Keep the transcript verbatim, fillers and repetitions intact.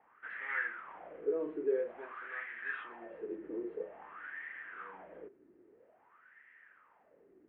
But also there has been some opposition in the city council.